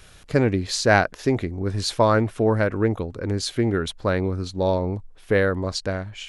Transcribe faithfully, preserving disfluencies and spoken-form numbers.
Kennedy sat thinking, with his fine forehead wrinkled and his fingers playing with his long, fair mustache.